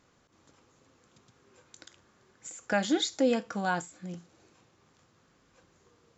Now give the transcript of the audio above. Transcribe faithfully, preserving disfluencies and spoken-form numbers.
скажи что я классный